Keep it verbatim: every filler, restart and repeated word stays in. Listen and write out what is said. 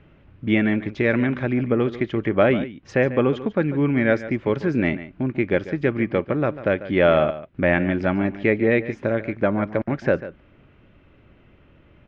BNM के chairman Khalil Bloch के छोटे भाई सैफ बलोच को पंजगूर में रियासती फोर्सेज ने उनके घर से जबरी तौर पर लापता किया। बयान में इल्जाम किया गया है कि इस तरह के इकदाम का मकसद